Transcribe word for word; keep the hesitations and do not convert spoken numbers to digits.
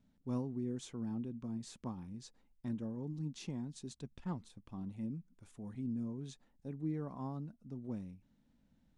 Well, we are surrounded by spies, and our only chance is to pounce upon him before he knows that we are on the way.